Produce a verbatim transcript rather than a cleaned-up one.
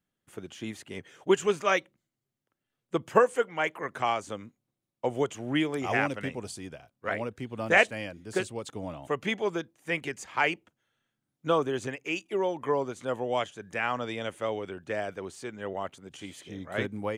for the Chiefs game, which was like the perfect microcosm of what's really I happening. I wanted people to see that. Right. I wanted people to understand that, this is what's going on. For people that think it's hype, no, there's an eight-year-old girl that's never watched a down of the N F L with her dad that was sitting there watching the Chiefs game, right? She couldn't wait.